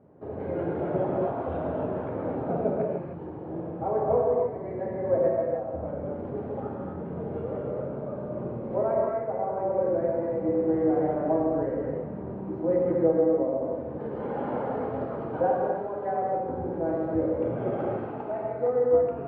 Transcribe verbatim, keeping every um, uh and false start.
I was hoping it would be next to a headshot. When I came to Hollywood in nineteen eighty-three, I had one dream: to sleep with Joe Blow. That didn't work out, but this is nice too. Thank you very much.